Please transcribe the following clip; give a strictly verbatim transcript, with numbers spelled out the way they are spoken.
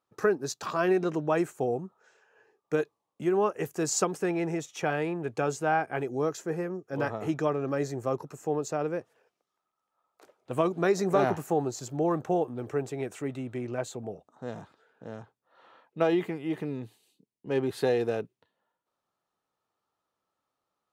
print this tiny little waveform, but you know what? If there's something in his chain that does that and it works for him and uh-huh. that he got an amazing vocal performance out of it, the vo amazing vocal yeah. performance is more important than printing it three D B less or more. Yeah, yeah. No, you can you can maybe say that